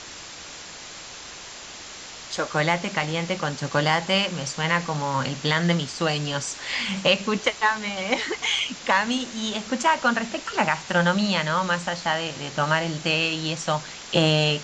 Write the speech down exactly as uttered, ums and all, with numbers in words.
Chocolate caliente con chocolate me suena como el plan de mis sueños. Escúchame, Cami, y escucha, con respecto a la gastronomía, ¿no? Más allá de, de tomar el té y eso, eh,